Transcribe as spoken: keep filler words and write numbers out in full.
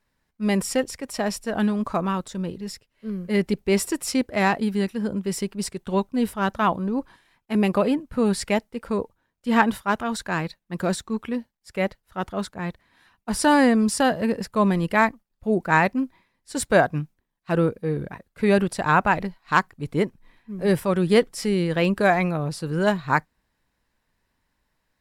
man selv skal taste, og nogle kommer automatisk. Mm. Øh, det bedste tip er i virkeligheden, hvis ikke vi skal drukne i fradrag nu, at man går ind på skat punktum d k. De har en fradragsguide. Man kan også google skat fradragsguide. Og så, øhm, så øh, går man i gang, brug guiden, så spørger den, har du, øh, kører du til arbejde? Hak ved den. Mm. Øh, får du hjælp til rengøring og så videre? Hak.